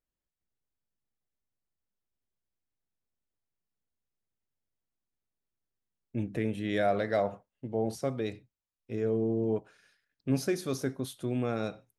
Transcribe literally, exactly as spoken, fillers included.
Entendi. Ah, legal. Bom saber. Eu não sei se você costuma.